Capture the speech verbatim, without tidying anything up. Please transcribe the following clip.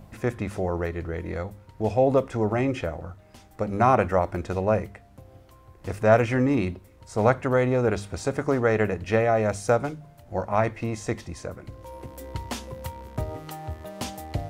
fifty-four rated radio will hold up to a rain shower, but not a drop into the lake. If that is your need, select a radio that is specifically rated at J I S seven or I P sixty-seven.